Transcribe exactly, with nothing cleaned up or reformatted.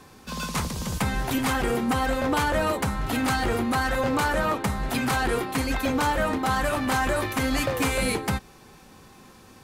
Kimaro, maro, maro, kimaro, maro, maro, kimaro, kili, kimaro, maro, maro, kili, ki.